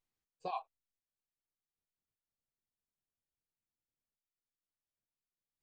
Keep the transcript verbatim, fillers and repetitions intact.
صعب.